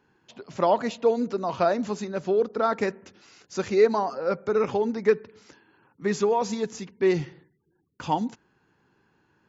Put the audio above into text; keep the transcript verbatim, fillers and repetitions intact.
Fragestunde nach einem von seinen Vorträgen hat sich jemand jemand erkundigt, wieso sie jetzt bei Kampf